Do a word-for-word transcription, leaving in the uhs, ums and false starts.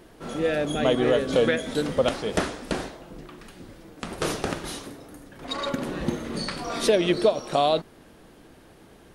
Yeah, maybe, maybe Repton, Repton, but that's it. So you've got a card.